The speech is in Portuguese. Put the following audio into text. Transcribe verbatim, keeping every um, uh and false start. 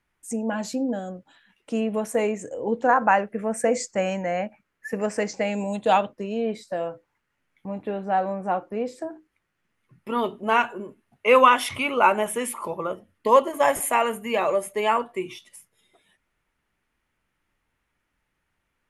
se imaginando que vocês, o trabalho que vocês têm, né? Se vocês têm muito autista, muitos alunos autistas. Pronto, na, eu acho que lá nessa escola, todas as salas de aulas têm autistas.